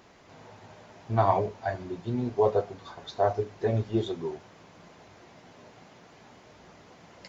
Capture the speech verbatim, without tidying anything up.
Now I am beginning what I could have started ten years ago.